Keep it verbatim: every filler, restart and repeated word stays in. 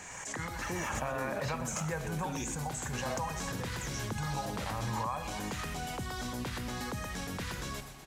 Euh, et ben, s'il y a dedans justement ce que j'attends et ce que je demande à un ouvrage,